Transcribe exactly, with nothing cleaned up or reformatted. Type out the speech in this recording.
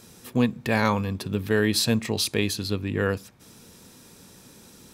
went down into the very central spaces of the earth.